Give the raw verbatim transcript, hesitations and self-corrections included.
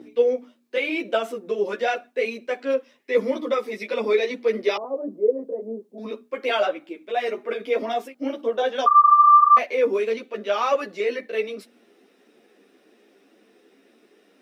ਤੋਂ तेई दस दो हज़ार तेई तक ते हुण तुहाडा फिजिकल होएगा जी Punjab jail training school Patiala विखे। पहला रोपड़ विखे होना सी, हुण तुहाडा जिहड़ा ये होएगा जी पंजाब जेल ट्रेनिंग